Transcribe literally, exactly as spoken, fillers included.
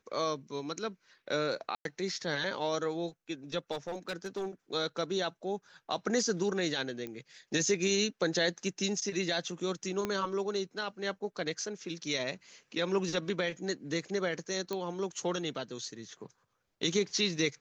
अ, ब- मतलब आर्टिस्ट हैं और वो कि- जब परफॉर्म करते तो उन- अ, कभी आपको अपने से दूर नहीं जाने देंगे। जैसे कि पंचायत की तीन सीरीज आ चुकी है और तीनों में हम लोगों ने इतना अपने आप को कनेक्शन फील किया है कि हम लोग जब भी बैठने देखने बैठते हैं तो हम लोग छोड़ नहीं पाते उस सीरीज को, एक एक चीज देखते